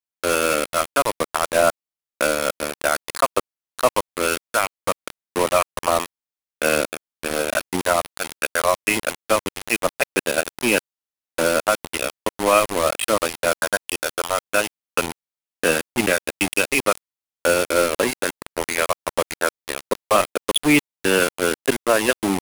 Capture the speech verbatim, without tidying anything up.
اعترضت على يعني خفض خفض سعر الدولار امام الدينار العراقي. النظام ايضا اكد اهميه هذه الخطوه واشار الى مناهج الازمات لا يمكن الى نتيجه. ايضا رئيس الجمهوريه رحب بهذه الخطوه. التصويت سلفا يقوي